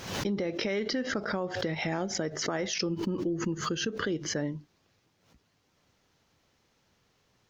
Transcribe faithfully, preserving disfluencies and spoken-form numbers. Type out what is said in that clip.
In der Kälte verkauft der Herr seit zwei Stunden ofenfrische Brezeln.